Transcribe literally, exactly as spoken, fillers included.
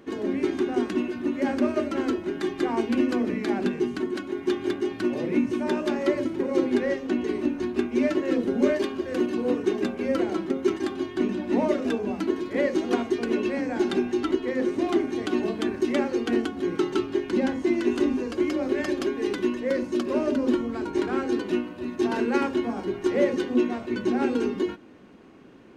turistas que adornan caminos reales. Orizaba es providente, tiene fuentes por doquiera, y Córdoba es la primera que surge comercialmente, y así sucesivamente es todo su lateral. Jalapa es su capital.